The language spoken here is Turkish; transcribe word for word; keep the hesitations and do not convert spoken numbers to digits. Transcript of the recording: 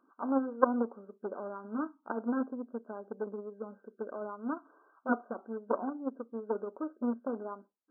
Ama yüzde on dokuzluk bir oranla, ardından Twitter takibi yüzde on üçlük bir oranla, WhatsApp yüzde on, YouTube yüzde dokuz, Instagram